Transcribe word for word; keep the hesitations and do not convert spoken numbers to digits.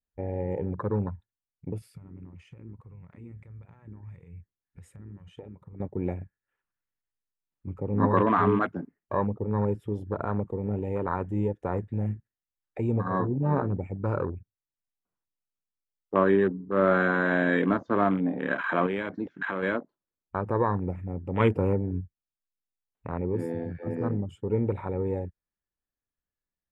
آه المكرونة. بص أنا من عشاق المكرونة أيا كان بقى نوعها إيه، بس أنا من عشاق المكرونة كلها. مكرونة وايت المكرونة صوص. عامة. أو مكرونة وايت صوص بقى، مكرونة اللي هي العادية بتاعتنا. أي اه. مكرونة أنا بحبها أوي. طيب آه، مثلا حلويات، ليك في الحلويات؟ اه طبعا، ده احنا الضمايطة يا ابني. يعني بص، احنا أصلا آه، مشهورين بالحلويات.